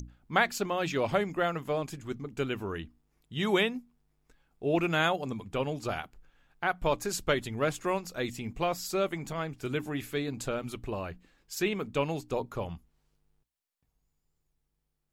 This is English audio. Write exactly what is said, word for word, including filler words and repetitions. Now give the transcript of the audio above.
Maximise your home ground advantage with McDelivery. You in? Order now on the McDonald's app. At participating restaurants, eighteen plus, serving times, delivery fee and terms apply. See mcdonalds dot com.